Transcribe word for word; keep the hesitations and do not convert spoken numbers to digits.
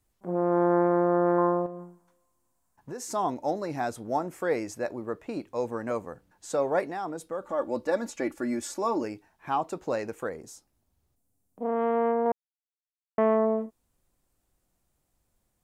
This song only has one phrase that we repeat over and over. So right now, Miz Burkhart will demonstrate for you slowly how to play the phrase.